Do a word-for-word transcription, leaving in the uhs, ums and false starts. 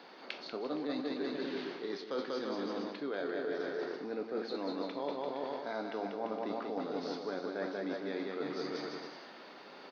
So what I'm going to do is focusing on two areas. I'm going to focus on the top and on one of the corners where the veins meet the aprons.